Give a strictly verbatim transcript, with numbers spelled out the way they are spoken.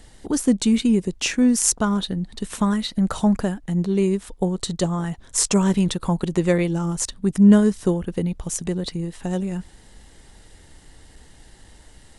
It was the duty of a true Spartan to fight and conquer and live or to die, striving to conquer to the very last, with no thought of any possibility of failure.